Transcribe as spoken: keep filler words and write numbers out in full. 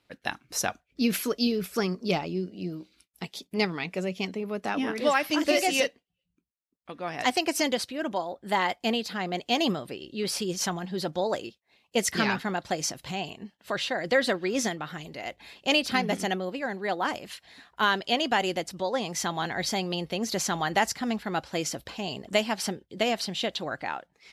them. So you fl- you fling yeah you you I can't, never mind because I can't think of what that yeah. word is. Well, I think, I think it's, it, oh go ahead. I think it's indisputable that anytime in any movie you see someone who's a bully, it's coming yeah. from a place of pain, for sure. There's a reason behind it. Anytime mm-hmm. that's in a movie or in real life, um, anybody that's bullying someone or saying mean things to someone, that's coming from a place of pain. They have some, they have some shit to work out.